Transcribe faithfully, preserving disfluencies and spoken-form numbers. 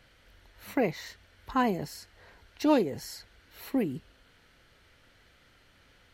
fresh, pious, joyous, free.